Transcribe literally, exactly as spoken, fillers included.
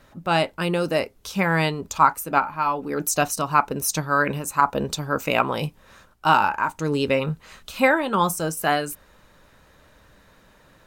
But I know that Karen talks about how weird stuff still happens to her and has happened to her family uh, after leaving. Karen also says,